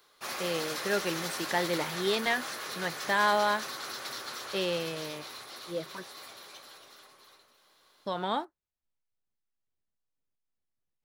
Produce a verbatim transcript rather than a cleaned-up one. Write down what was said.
Eh, creo que el musical de las hienas no estaba. Eh, y después, ¿cómo?